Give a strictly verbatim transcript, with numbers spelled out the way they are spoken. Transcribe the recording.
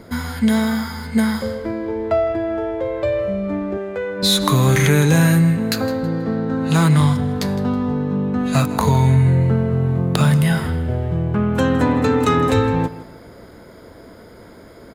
Na, na. Scorre lento la notte, la compagnia.